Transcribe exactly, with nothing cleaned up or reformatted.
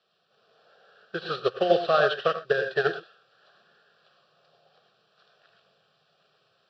This is the full-size truck bed tent.